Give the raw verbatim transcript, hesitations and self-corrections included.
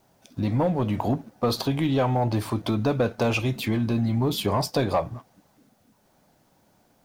Les membres du groupe postent régulièrement des photos d'abattage rituel d'animaux sur Instagram.